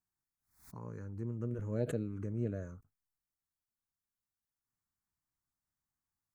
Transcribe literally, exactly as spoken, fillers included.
اه يعني دي من ضمن الهوايات الجميلة يعني.